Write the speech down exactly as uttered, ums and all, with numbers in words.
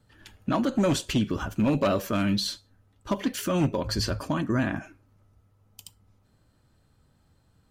Now that most people have mobile phones, public phone boxes are quite rare.